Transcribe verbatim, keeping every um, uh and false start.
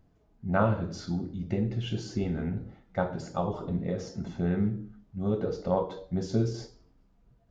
Nahezu identische Szenen gab es auch im ersten Film, nur dass dort Mrs.